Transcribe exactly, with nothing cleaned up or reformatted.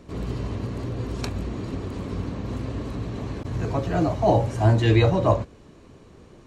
こちらの方さんじゅうびょうほど